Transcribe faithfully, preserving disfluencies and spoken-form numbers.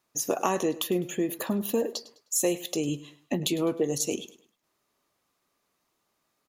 were added to improve comfort, safety and durability.